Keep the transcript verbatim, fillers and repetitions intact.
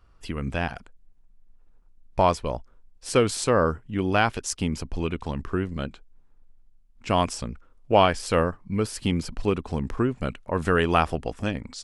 you in that. Boswell. So, sir, you laugh at schemes of political improvement. Johnson. Why, sir, most schemes of political improvement are very laughable things.